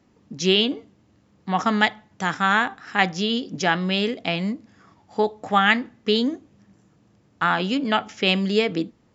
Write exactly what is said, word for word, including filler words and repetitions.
Jane, Mohamed Taha Haji Jamil and Ho Kwon Ping are you not familiar with